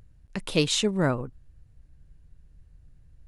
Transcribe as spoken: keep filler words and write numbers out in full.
Acacia Road.